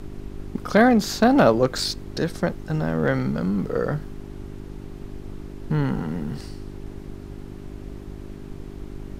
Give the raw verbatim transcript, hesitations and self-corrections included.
McLaren Senna looks different than I remember. Hmm.